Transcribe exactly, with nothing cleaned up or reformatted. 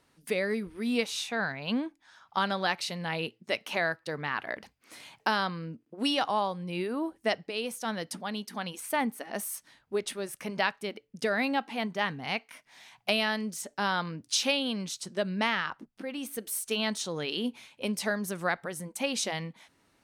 very reassuring on election night that character mattered. Um, we all knew that based on the twenty twenty census, which was conducted during a pandemic and um, changed the map pretty substantially in terms of representation,